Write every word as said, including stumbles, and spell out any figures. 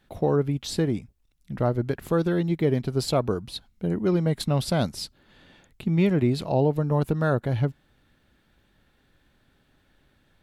core of each city. You drive a bit further and you get into the suburbs, but it really makes no sense. Communities all over North America have